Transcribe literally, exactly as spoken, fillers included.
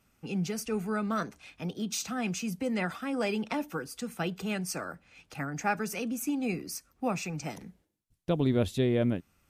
in just over a month, and each time she's been there highlighting efforts to fight cancer. Karen Travers, A B C News, Washington. W S J M